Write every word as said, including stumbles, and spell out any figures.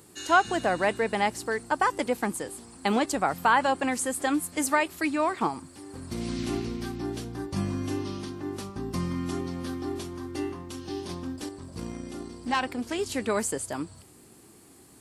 Talk with our Red Ribbon expert about the differences and which of our five opener systems is right for your home. Now to complete your door system,